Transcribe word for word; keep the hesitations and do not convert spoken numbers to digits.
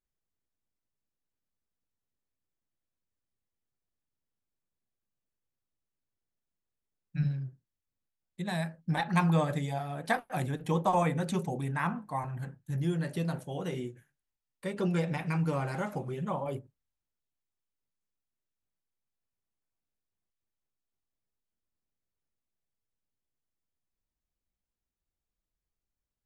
Ừ. Ý là mạng năm g thì ờ, chắc ở dưới chỗ tôi thì nó chưa phổ biến lắm, còn hình, hình như là trên thành phố thì cái công nghệ mạng năm g là rất phổ biến rồi.